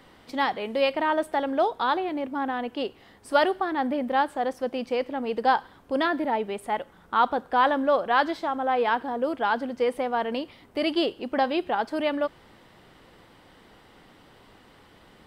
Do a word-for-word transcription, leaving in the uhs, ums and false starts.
రెండు ఎకరాల స్థలంలో ఆలయ నిర్మాణానికి స్వరూపానందేంద్ర సరస్వతి చేతుల మీదుగా పునాది రాయి వేశారు. ఆపత్కాలంలో రాజశ్యామల యాగాలు రాజులు చేసేవారని, తిరిగి ఇప్పుడు అవి ప్రాచుర్యంలో